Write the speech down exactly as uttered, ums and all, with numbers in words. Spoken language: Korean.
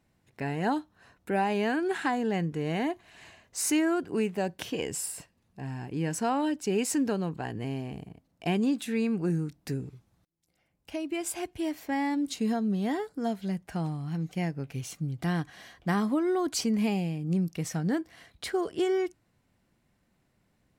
볼까요? 브라이언 하일랜드의 Sealed with a Kiss. 아, 이어서 제이슨 도노반의 Any Dream Will Do. 케이비에스 해피 에프엠 주현미의 러브레터 함께하고 계십니다. 나홀로 진해 님께서는 초일